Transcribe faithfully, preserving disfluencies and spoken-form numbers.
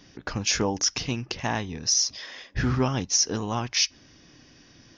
controls King Caius, who rides a large